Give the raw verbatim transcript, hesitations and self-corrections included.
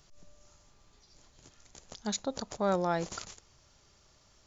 а что такое лайк